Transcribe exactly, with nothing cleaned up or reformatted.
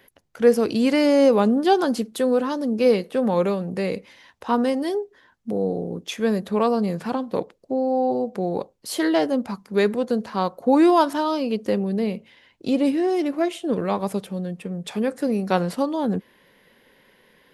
그래서 일에 완전한 집중을 하는 게 좀 어려운데, 밤에는 뭐 주변에 돌아다니는 사람도 없고, 뭐 실내든 밖, 외부든 다 고요한 상황이기 때문에 일의 효율이 훨씬 올라가서 저는 좀 저녁형 인간을 선호하는